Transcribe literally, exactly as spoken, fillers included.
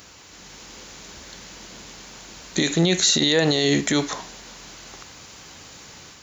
пикник сияние ютуб